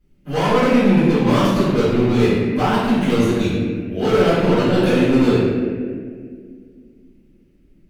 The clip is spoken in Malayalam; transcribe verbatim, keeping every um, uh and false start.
വാടകയിൽ നിന്ന് മാസ്റ്റർ ബെഡ്റൂമിലെ ബാക്കി ക്ലോസറ്റിൽ ഒരാൾക്ക് ഉറങ്ങാൻ കഴിയുന്നത്